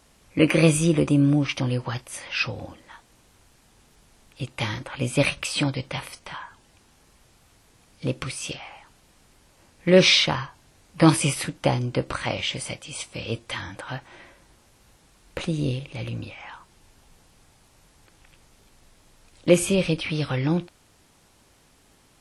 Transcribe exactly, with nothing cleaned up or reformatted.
le grésil des mouches dans les watts jaunes, éteindre les érections de taffetas, les poussières, le chat dans ses soutanes de prêche satisfait, éteindre, plier la lumière, laisser réduire lentement